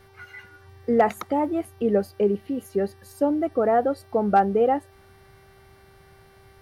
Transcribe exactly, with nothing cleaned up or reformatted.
Las calles y los edificios son decorados con banderas